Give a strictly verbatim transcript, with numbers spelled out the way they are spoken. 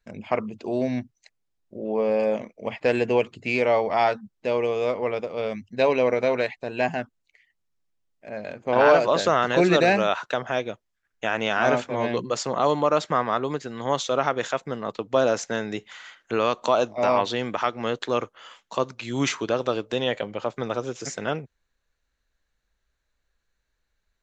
الحرب تقوم و- واحتل دول كتيرة، وقعد دولة ورا دولة ورا دولة يحتلها. آه، انا عارف فهو اصلا ت- عن كل ده. هتلر كام حاجه، يعني اه، عارف موضوع، تمام. بس اول مره اسمع معلومه ان هو الصراحه بيخاف من اطباء الاسنان دي، اللي هو قائد اه، عظيم بحجم هتلر، قاد جيوش ودغدغ الدنيا، كان بيخاف من دكاتره السنان.